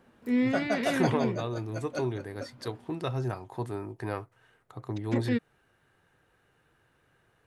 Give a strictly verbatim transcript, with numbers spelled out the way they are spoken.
음, 음, 나는 눈썹 정리를 내가 직접 혼자 하진 않거든. 그냥 가끔 미용실 음,